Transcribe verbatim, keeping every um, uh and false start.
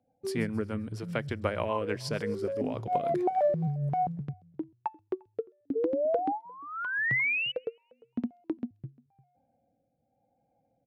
and rhythm is affected by all other settings of the Wogglebug.